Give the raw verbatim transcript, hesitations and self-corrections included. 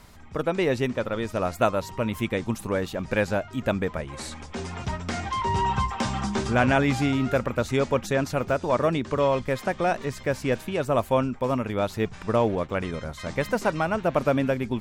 Però també hi ha gent que a través de les dades planifica i construeix empresa i també país. L'anàlisi i interpretació pot ser encertat o erroni, però el que està clar és que si et fies de la font poden arribar a ser prou aclaridores. Aquesta setmana el Departament d'Agricultura